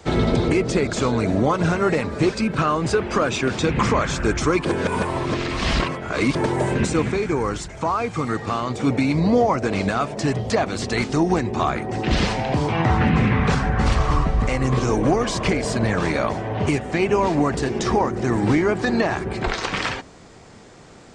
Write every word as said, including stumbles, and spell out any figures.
It takes only one hundred fifty pounds of pressure to crush the trachea. So Fedor's five hundred pounds would be more than enough to devastate the windpipe. And in the worst case scenario, if Fedor were to torque the rear of the neck,